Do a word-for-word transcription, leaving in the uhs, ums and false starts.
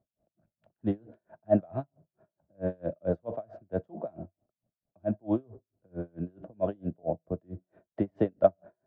levede, at han var her. Øh, og jeg tror faktisk, at der er to gange. Og han boede jo øh, nede på Marienborg på det, det center.